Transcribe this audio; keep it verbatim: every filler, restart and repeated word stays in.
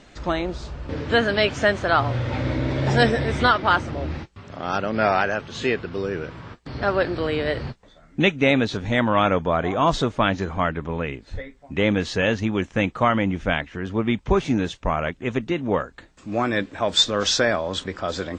Claims doesn't make sense at all. It's not possible. I don't know. I'd have to see it to believe it. I wouldn't believe it. Nick Damas of Hammer Auto Body also finds it hard to believe. Damas says he would think car manufacturers would be pushing this product if it did work. One, it helps their sales because it